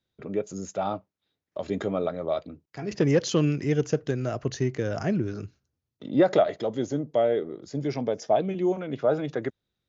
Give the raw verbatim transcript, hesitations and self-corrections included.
und jetzt ist es da. Auf den können wir lange warten. Kann ich denn jetzt schon E-Rezepte in der Apotheke einlösen? Ja klar, ich glaube, wir sind bei, sind wir schon bei zwei Millionen? Ich weiß nicht, da gibt